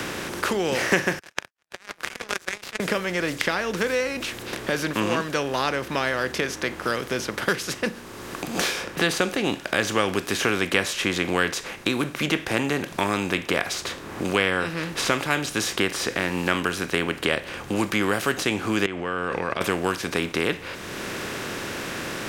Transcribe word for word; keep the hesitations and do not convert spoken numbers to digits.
Cool. Realization coming at a childhood age has informed mm-hmm. a lot of my artistic growth as a person. There's something as well with the sort of the guest choosing where it's, it would be dependent on the guest, where mm-hmm. sometimes the skits and numbers that they would get would be referencing who they were or other work that they did.